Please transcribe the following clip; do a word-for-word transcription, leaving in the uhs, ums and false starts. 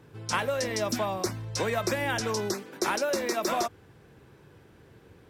Allô, et y'a fort. Oh, y'a ben, allô. Allô, et y'a fort.